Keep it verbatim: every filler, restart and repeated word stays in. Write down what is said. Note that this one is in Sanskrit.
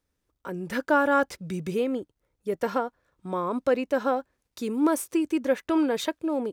अन्धकारात् बिभेमि, यतः मां परितः किम् अस्तीति द्रष्टुं न शक्नोमि।